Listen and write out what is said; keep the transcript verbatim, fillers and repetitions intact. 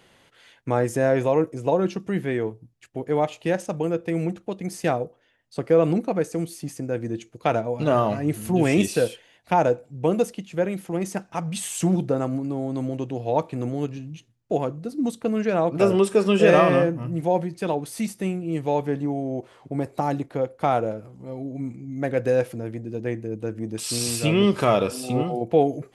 Mas é a Slaughter, Slaughter to Prevail. Tipo, eu acho que essa banda tem muito potencial, só que ela nunca vai ser um System da vida. Tipo, cara, a, a Não, influência. difícil. Cara, bandas que tiveram influência absurda na mu- no, no mundo do rock, no mundo de, de- porra, das músicas no geral, Das cara. músicas no geral, É, né? envolve, sei lá, o System, envolve ali o, o Metallica, cara, o Megadeth na vida da, da, da vida, assim, sabe? Sim, cara, sim. O, pô,